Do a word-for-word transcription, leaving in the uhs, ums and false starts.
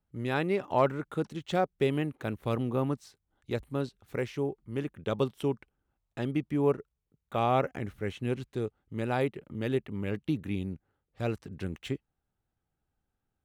میانہِ آرڈرُٕ خٲطرٕ چھا پیمیٚنٹ کنفٔرم گٔمٕژ یتھ مَنٛز فرٛٮ۪شو مِلک ڈبل ژوٚٹ Ambi Pur car air freshener تہٕ مٮ۪لایٹ مِلٮ۪ٹ ملٹی گرٛین حٮ۪لتھ ڈرٛنٛک چھ؟